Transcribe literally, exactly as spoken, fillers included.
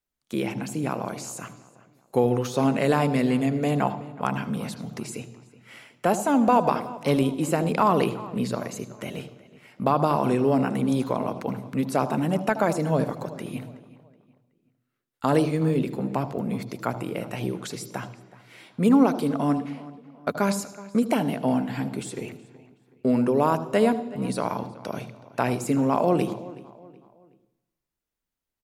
Kiehnasi jaloissa. Koulussa on eläimellinen meno, vanha mies mutisi. Tässä on Baba, eli isäni Ali, Niso esitteli. Baba oli luonani viikonlopun. Nyt saatan hänet takaisin hoivakotiin. Ali hymyili, kun papu nyhti katieitä hiuksista. Minullakin on... Kas, mitä ne on, hän kysyi. Undulaatteja, Niso auttoi. Tai sinulla oli.